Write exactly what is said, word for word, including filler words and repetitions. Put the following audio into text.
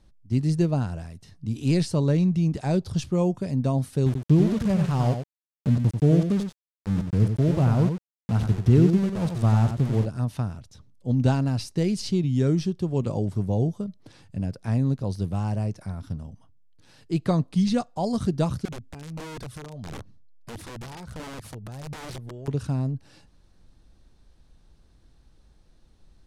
Dit is de waarheid, die eerst alleen dient uitgesproken en dan veelvuldig herhaald en vervolgens onder voorbehoud, maar gedeeltelijk als waar te worden aanvaard. Om daarna steeds serieuzer te worden overwogen en uiteindelijk als de waarheid aangenomen. Ik kan kiezen alle gedachten die pijn doen te veranderen. En vandaag ga ik voorbij deze woorden gaan